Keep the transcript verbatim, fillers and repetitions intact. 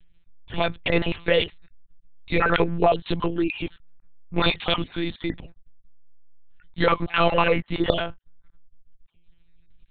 have any faith. You don't want to believe when it comes to these people. You have no idea